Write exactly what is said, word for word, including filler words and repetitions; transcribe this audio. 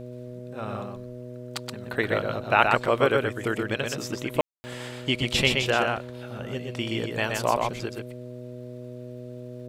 um, and create a, a backup of it every thirty minutes as the default. You can change that uh, in the advanced options if